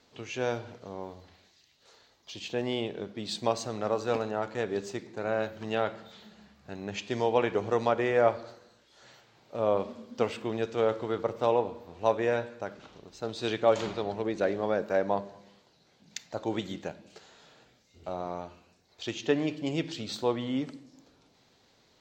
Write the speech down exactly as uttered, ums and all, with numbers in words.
Protože při čtení písma jsem narazil na nějaké věci, které mě nějak neštimovaly dohromady a trošku mě to jako vyvrtalo v hlavě, tak jsem si říkal, že by to mohlo být zajímavé téma. Tak uvidíte. Při čtení knihy Přísloví